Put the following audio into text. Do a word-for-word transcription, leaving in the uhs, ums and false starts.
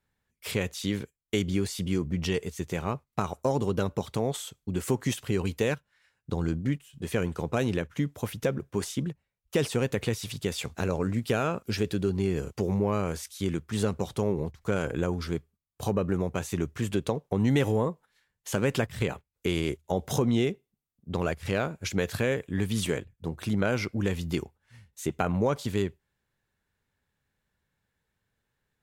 créative, A B O, C B O, budget, et cetera, par ordre d'importance ou de focus prioritaire, dans le but de faire une campagne la plus profitable possible. Quelle serait ta classification? Alors Lucas, je vais te donner pour moi ce qui est le plus important, ou en tout cas là où je vais probablement passer le plus de temps. En numéro un, ça va être la créa. Et en premier, dans la créa, je mettrai le visuel, donc l'image ou la vidéo. C'est pas moi qui vais